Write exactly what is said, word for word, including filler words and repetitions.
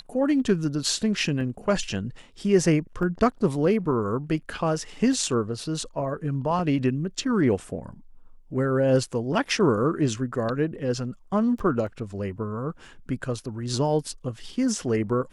According to the distinction in question, he is a productive laborer because his services are embodied in material form, whereas the lecturer is regarded as an unproductive laborer because the results of his labor